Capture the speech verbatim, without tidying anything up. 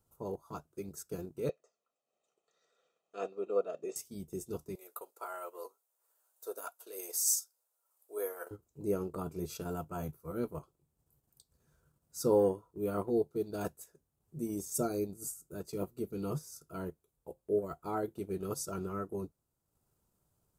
how hot things can get. And we know that this heat is nothing incomparable to that place where the ungodly shall abide forever. So we are hoping that these signs that you have given us are or are giving us and are going